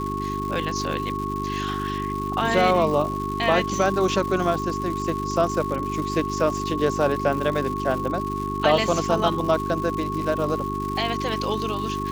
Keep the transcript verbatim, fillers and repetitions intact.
Öyle söyleyeyim. Güzel Ay, valla. Evet. Belki ben de Uşak Üniversitesi'nde yüksek lisans yaparım. Hiç yüksek lisans için cesaretlendiremedim kendime. Daha ALES sonra senden falan. Bunun hakkında bilgiler alırım. Evet evet olur olur.